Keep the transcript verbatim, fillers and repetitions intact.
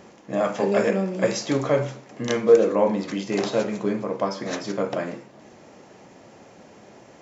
ya for I I still can't remember the lor-mee's beach day so I've been going for the past week and I still can't find it